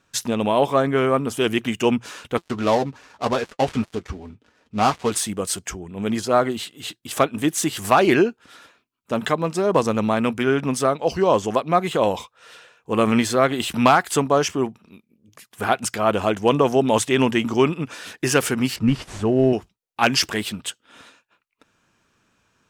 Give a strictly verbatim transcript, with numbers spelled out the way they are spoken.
müssten ja nochmal auch reingehören. Das wäre wirklich dumm, das zu glauben. Aber es offen zu tun, nachvollziehbar zu tun. Und wenn ich sage, ich, ich, ich fand ihn witzig, weil, dann kann man selber seine Meinung bilden und sagen, ach ja, sowas mag ich auch. Oder wenn ich sage, ich mag zum Beispiel, wir hatten es gerade halt, Wonder Woman aus den und den Gründen, ist er für mich nicht so ansprechend.